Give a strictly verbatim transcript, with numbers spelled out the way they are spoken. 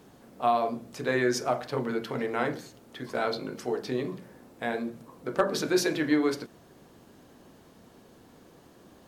Um, today is October the twenty-ninth, two thousand fourteen, and the purpose of this interview was to